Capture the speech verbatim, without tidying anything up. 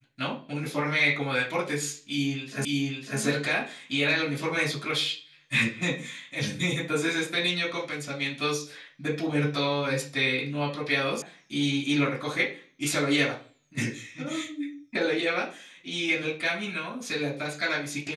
¿no? Un uniforme como de deportes y, y se acerca y era el uniforme de su crush. Entonces este niño con pensamientos de puberto este, no apropiados y, y lo recoge y se lo lleva. Se lo lleva y en el camino se le atasca la bicicleta